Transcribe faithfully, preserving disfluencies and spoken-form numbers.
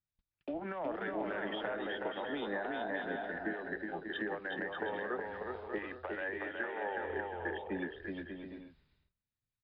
Uno, regularizar la economía en el sentido que funcione mejor, y para ello este,